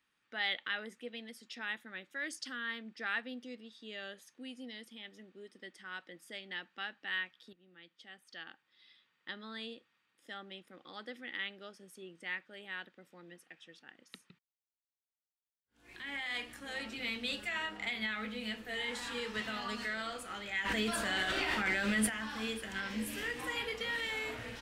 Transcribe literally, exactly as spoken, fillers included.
but I was giving this a try for my first time, driving through the heels, squeezing those hams and glue to the top, and setting that butt back, keeping my chest up. Emily filmed me from all different angles to see exactly how to perform this exercise. I had Chloe do my makeup, and now we're doing a photo shoot with all the girls, all the athletes, uh, Hard Omens athletes, and I'm so excited to do it!